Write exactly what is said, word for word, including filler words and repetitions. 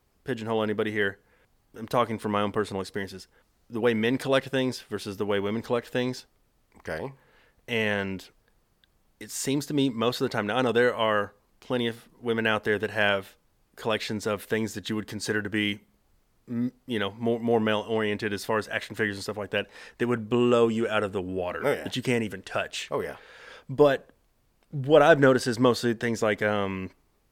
pigeonhole anybody here. I'm talking from my own personal experiences. The way men collect things versus the way women collect things. Okay. And it seems to me most of the time, now I know there are plenty of women out there that have collections of things that you would consider to be, you know, more more male oriented as far as action figures and stuff like that, that would blow you out of the water, oh, yeah. that you can't even touch. Oh yeah. But what I've noticed is mostly things like um,